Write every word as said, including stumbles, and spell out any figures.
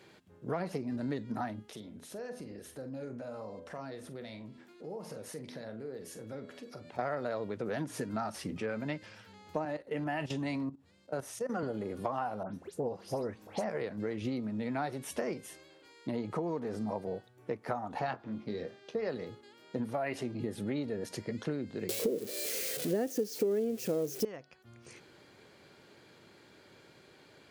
Writing in the mid nineteen thirties, the Nobel Prize-winning author Sinclair Lewis evoked a parallel with events in Nazi Germany by imagining a similarly violent authoritarian regime in the United States. He called his novel It Can't Happen Here, clearly inviting his readers to conclude that it could. That's historian Charles Dick.